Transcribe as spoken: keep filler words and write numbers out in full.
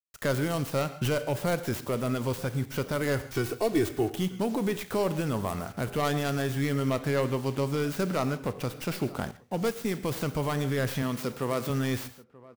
wskazująca, że oferty składane w ostatnich przetargach przez obie spółki mogły być koordynowane. Aktualnie analizujemy materiał dowodowy zebrany podczas przeszukań. Obecnie postępowanie wyjaśniające prowadzone jest